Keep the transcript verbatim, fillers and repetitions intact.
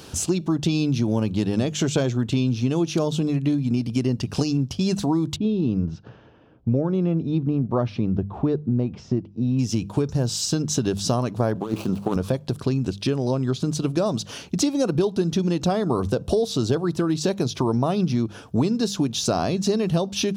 sleep routines. You want to get in exercise routines. You know what you also need to do? You need to get into clean teeth routines. Morning and evening brushing. The Quip makes it easy. Quip has sensitive sonic vibrations for an effective clean that's gentle on your sensitive gums. It's even got a built-in two-minute timer that pulses every thirty seconds to remind you when to switch sides, and it helps you